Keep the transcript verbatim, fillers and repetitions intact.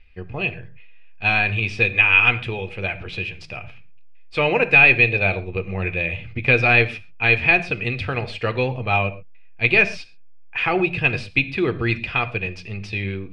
your planner? Uh, and he said, nah, I'm too old for that precision stuff. So I want to dive into that a little bit more today, because I've I've had some internal struggle about, I guess, how we kind of speak to or breathe confidence into